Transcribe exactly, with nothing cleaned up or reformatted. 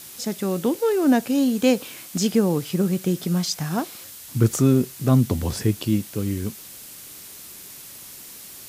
社長、どのような経緯で事業を広げていきました？仏壇と墓石という